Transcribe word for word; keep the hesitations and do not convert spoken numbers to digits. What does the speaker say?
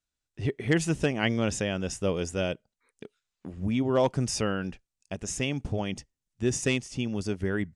here's the thing I'm going to say on this, though, is that we were all concerned at the same point. This Saints team was a very